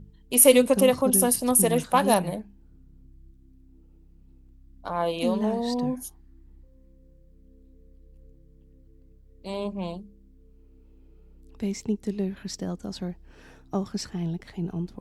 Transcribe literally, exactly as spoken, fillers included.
E seria o que eu Então teria condições escolheço uma financeiras de pagar, academia. né? Aí eu não. Luister. Uhum. Wees niet teleurgesteld als er ogenschijnlijk geen antwoord